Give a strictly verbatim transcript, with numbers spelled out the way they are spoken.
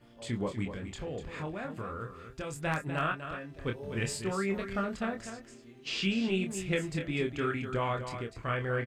to what we've been told. However, does that not then put this story into context? She needs him to be a dirty dog to get primary